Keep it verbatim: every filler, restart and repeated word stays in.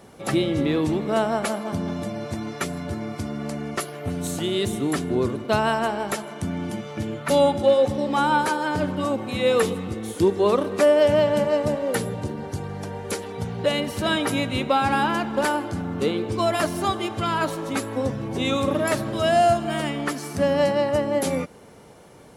em meu lugar, se suportar um pouco mais do que eu suportei. Tem sangue de barata, tem coração de plástico e o resto eu nem sei.